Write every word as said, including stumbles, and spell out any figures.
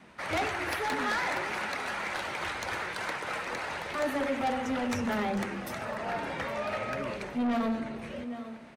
Thank you so much. How's everybody doing tonight? You know,